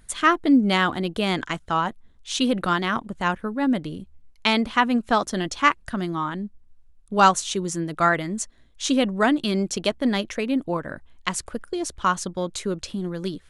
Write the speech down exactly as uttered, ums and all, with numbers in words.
It's happened now and again, I thought. She had gone out without her remedy, and having felt an attack coming on, whilst she was in the gardens, she had run in to get the nitrate in order as quickly as possible to obtain relief.